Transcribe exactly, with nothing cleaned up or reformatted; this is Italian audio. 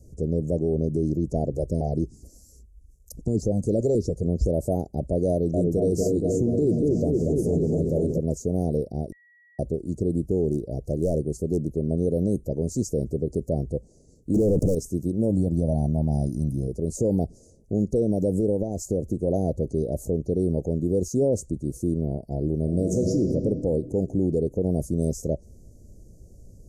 nel vagone dei ritardatari. Poi c'è anche la Grecia che non ce la fa a pagare gli interessi sul debito, tanto che il Fondo Monetario Internazionale ha invitato i creditori a tagliare questo debito in maniera netta, consistente, perché tanto i loro prestiti non li arriveranno mai indietro. Insomma, un tema davvero vasto e articolato che affronteremo con diversi ospiti fino all'una e mezza circa, per poi concludere con una finestra